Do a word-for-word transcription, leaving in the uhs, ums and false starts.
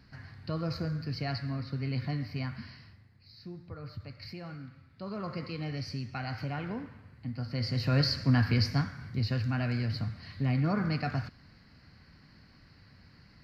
todo su entusiasmo, su diligencia, su prospección, todo lo que tiene de sí para hacer algo, entonces eso es una fiesta y eso es maravilloso. La enorme capacidad